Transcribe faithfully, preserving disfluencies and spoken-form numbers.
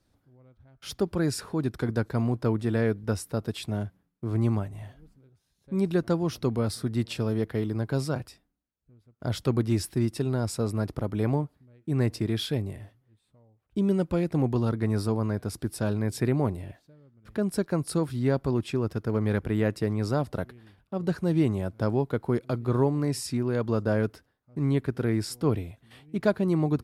Что происходит, когда кому-то уделяют достаточно внимания? Не для того, чтобы осудить человека или наказать, а чтобы действительно осознать проблему и найти решение. Именно поэтому была организована эта специальная церемония. В конце концов, я получил от этого мероприятия не завтрак, а вдохновение от того, какой огромной силой обладают некоторые истории, и как они могут